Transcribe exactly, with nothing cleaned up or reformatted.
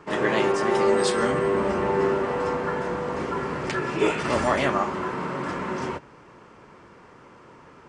Grenades. Anything in this room? Oh, more ammo.